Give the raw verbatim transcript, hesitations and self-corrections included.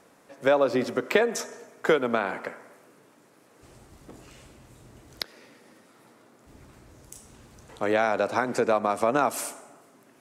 wel eens iets bekend kunnen maken. Nou ja, dat hangt er dan maar vanaf.